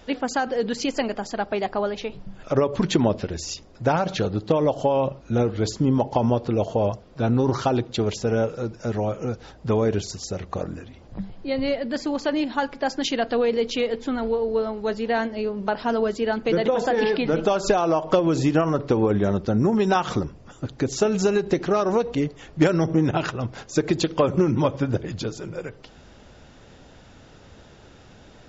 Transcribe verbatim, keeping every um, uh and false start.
فساد دوسیه څنګه تاسو را پیدا کولای شي؟ راپور چې ماته رسي د هر چا د تعلقه ل رسمي مقامات لخوا د نور خلک چې ورسره د وایرس سره کار لري. یعنی د اوسنی حال کې تاسو نشی راته ویل چې څونه وزیران برحاله وزیران پیدا لري فساد تشکیل دي. د تاسو علاقه وزیران ته ویل ته نو می ناخلم که سلسله تکرار وکي بیا نو می ناخلم ځکه چې قانون ماته د اجازه نه راکړي.